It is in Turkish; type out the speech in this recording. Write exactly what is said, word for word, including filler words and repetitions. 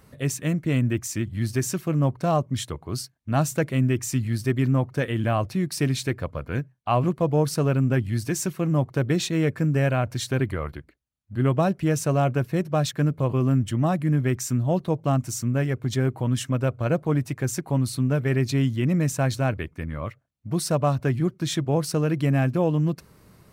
S and P endeksi yüzde sıfır nokta altmış dokuz, Nasdaq endeksi yüzde bir nokta elli altı yükselişte kapadı, Avrupa borsalarında yüzde sıfır nokta beşe yakın değer artışları gördük. Global piyasalarda Fed Başkanı Powell'ın Cuma günü Jackson Hole toplantısında yapacağı konuşmada para politikası konusunda vereceği yeni mesajlar bekleniyor. Bu sabah da yurt dışı borsaları genelde olumlu